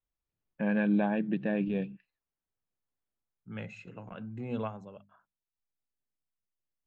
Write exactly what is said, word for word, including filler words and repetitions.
انا اللاعب بتاعي جاي. ماشي، لو اديني لحظة بقى.